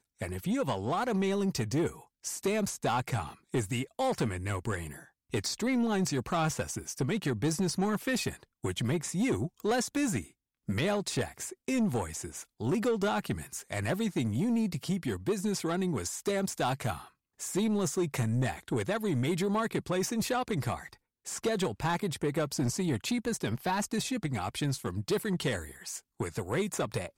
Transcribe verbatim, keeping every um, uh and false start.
And if you have a lot of mailing to do, Stamps dot com is the ultimate no-brainer. It streamlines your processes to make your business more efficient, which makes you less busy. Mail checks, invoices, legal documents, and everything you need to keep your business running with Stamps dot com. Seamlessly connect with every major marketplace and shopping cart. Schedule package pickups and see your cheapest and fastest shipping options from different carriers, with rates up to